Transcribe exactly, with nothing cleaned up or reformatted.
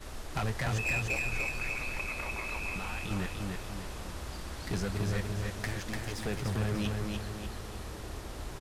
Ale každý, každý má iné, iné, iné. Keď za druhé, každý tie svoje problémy